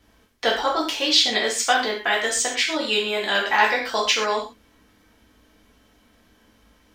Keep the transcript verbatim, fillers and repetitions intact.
The publication is funded by the Central Union of Agricultural